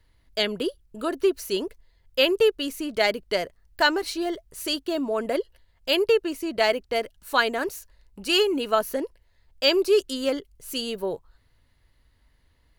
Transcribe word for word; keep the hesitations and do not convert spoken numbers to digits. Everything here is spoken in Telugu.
MD Gurdeep Singh, NTPC director commercial సికె Mondal, NTPC director finance J Nivasan, MGEL CEO